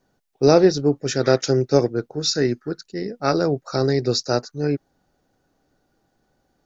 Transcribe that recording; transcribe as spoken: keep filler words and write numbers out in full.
Kulawiec był posiadaczem torby kusej i płytkiej, ale upchanej dostatnio i